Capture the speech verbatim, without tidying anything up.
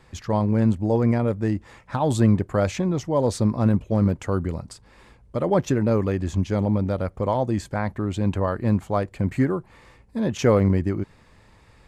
Strong winds blowing out of the housing depression, as well as some unemployment turbulence. But I want you to know, ladies and gentlemen, that I've put all these factors into our in-flight computer, and it's showing me that